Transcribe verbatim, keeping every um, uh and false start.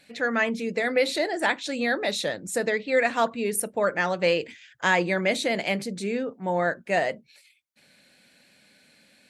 To remind you, their mission is actually your mission. So they're here to help you support and elevate uh, your mission and to do more good.